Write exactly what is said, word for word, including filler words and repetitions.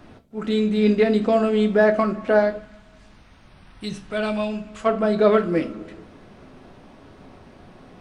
putting the Indian economy back on track is paramount for my government.